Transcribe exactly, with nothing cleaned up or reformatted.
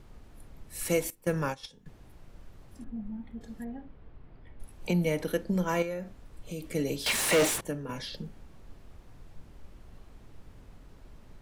Feste Maschen. In der dritten Reihe häkele ich feste Maschen.